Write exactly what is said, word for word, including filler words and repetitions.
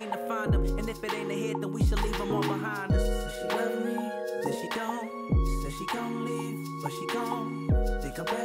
to find them, and if it ain't ahead, then we should leave them all behind us. Does she love me? Then she don't. Said she gon' leave, but she gon'. Think I'm better.